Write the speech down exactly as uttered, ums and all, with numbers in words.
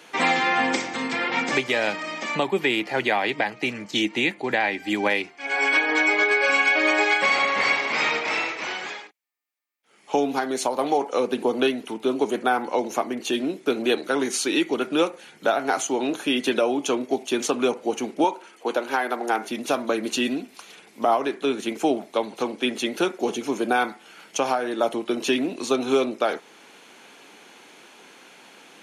Bây giờ, mời quý vị theo dõi bản tin chi tiết của đài vê o a. Hôm hai mươi sáu tháng một, ở tỉnh Quảng Ninh, Thủ tướng của Việt Nam ông Phạm Minh Chính tưởng niệm các liệt sĩ của đất nước đã ngã xuống khi chiến đấu chống cuộc chiến xâm lược của Trung Quốc hồi tháng hai năm một nghìn chín trăm bảy mươi chín. Báo điện tử Chính phủ, cổng thông tin chính thức của Chính phủ Việt Nam, cho hay là Thủ tướng Chính dâng hương tại